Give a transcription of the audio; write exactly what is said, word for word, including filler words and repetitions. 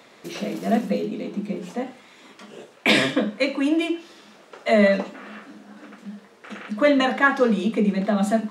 di scegliere, vedi le etichette, e quindi eh, quel mercato lì che diventava sempre